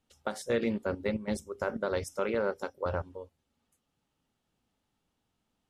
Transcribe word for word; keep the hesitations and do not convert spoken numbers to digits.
Va ser l'intendent més votat de la història de Tacuarembó.